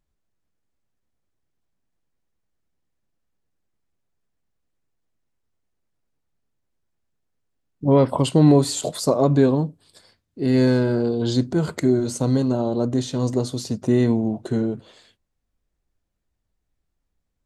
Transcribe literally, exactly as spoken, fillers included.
Ouais, franchement, moi aussi, je trouve ça aberrant. Et euh, j'ai peur que ça mène à la déchéance de la société ou que